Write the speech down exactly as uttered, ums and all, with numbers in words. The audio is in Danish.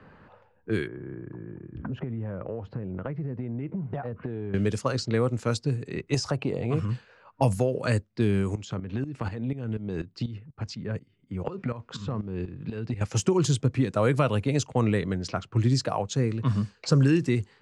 Øh, nu skal jeg lige have årstallene rigtigt her. Det er nitten, ja. at øh, Mette Frederiksen laver den første øh, S-regering, uh-huh. og hvor at øh, hun som et led i forhandlingerne med de partier i Rød Blok, uh-huh. som øh, lavede det her forståelsespapir, der jo ikke var et regeringsgrundlag, men en slags politisk aftale, uh-huh. som led i det,